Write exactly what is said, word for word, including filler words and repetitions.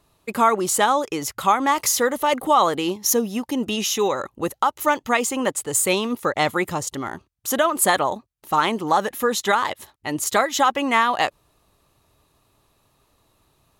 Every car we sell is CarMax certified quality, so you can be sure with upfront pricing that's the same for every customer. So don't settle. Find love at first drive and start shopping now at